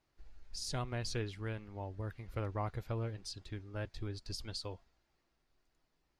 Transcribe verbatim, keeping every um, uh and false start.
Some essays written while working for the Rockefeller Institute led to his dismissal.